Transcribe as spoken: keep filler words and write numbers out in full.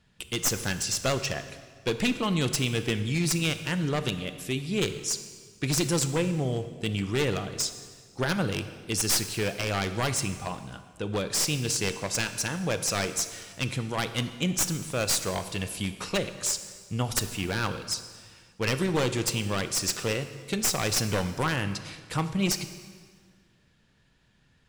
It's a fancy spell check, but people on your team have been using it and loving it for years, because it does way more than you realize. Grammarly is a secure A I writing partner that works seamlessly across apps and websites and can write an instant first draft in a few clicks, not a few hours. When every word your team writes is clear, concise and on brand, companies can